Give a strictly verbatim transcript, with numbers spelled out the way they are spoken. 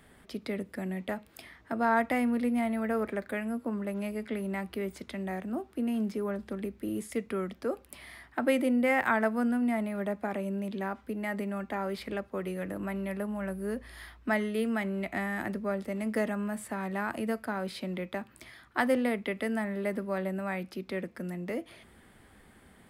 വെച്ചിട്ടെടുക്കുകയാണ് കേട്ടോ. അപ്പോൾ ആ ടൈമിൽ ഞാനിവിടെ ഉരുളക്കിഴങ്ങ് കുമ്പളങ്ങയൊക്കെ ക്ലീനാക്കി വെച്ചിട്ടുണ്ടായിരുന്നു. പിന്നെ ഇഞ്ചി വെളുത്തുള്ളി പേസ്റ്റ് ഇട്ട് കൊടുത്തു. അപ്പോൾ ഇതിൻ്റെ അളവൊന്നും ഞാനിവിടെ പറയുന്നില്ല. പിന്നെ അതിനോട്ട് ആവശ്യമുള്ള പൊടികൾ മഞ്ഞൾ, മുളക്, മല്ലി, മഞ്ഞ അതുപോലെ തന്നെ ഗരം മസാല ഇതൊക്കെ ആവശ്യമുണ്ട് കേട്ടോ. അതെല്ലാം ഇട്ടിട്ട് നല്ലതുപോലെ ഒന്ന് വഴറ്റിയിട്ട് എടുക്കുന്നുണ്ട്.